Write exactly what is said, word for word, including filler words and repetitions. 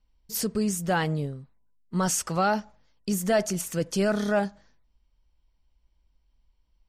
По изданию. Москва. Издательство «Терра».